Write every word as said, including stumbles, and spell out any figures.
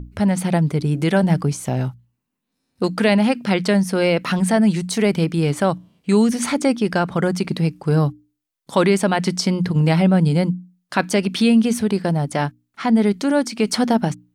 하는 사람들이 늘어나고 있어요. 우크라이나 핵 발전소의 방사능 유출에 대비해서 요오드 사재기가 벌어지기도 했고요. 거리에서 마주친 동네 할머니는 갑자기 비행기 소리가 나자 하늘을 뚫어지게 쳐다봤어요.